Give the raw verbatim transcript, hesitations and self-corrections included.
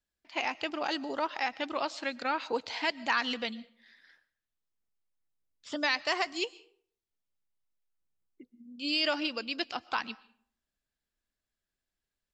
اعتبره قلبه وراح، اعتبره قصر جراح واتهد على اللي بنيه. سمعتها دي؟ دي رهيبة، دي بتقطعني.